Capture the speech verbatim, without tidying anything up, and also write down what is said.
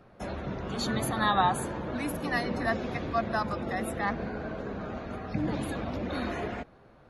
Tešíme sa na vás. Lístky nájdete na ticketportal bodka es ká.